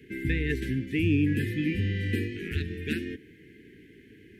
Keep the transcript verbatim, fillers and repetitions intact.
fast and dangerously. I've got